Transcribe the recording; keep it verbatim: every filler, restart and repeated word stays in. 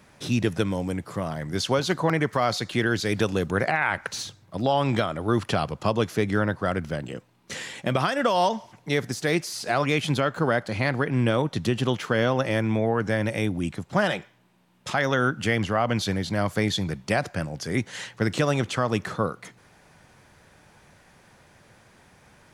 heat of the moment crime. This was, according to prosecutors, a deliberate act. A long gun, a rooftop, a public figure in a crowded venue. And behind it all, if the state's allegations are correct, a handwritten note, a digital trail, and more than a week of planning. Tyler James Robinson is now facing the death penalty for the killing of Charlie Kirk.